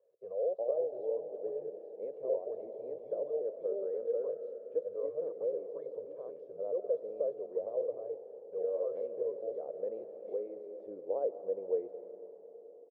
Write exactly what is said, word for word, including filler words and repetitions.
In all sizes, world religions and philosophies and self-care programs are just and they're one hundred percent free from toxins, no pesticides, no formaldehyde, no harsh chemicals. Many ways to life, many ways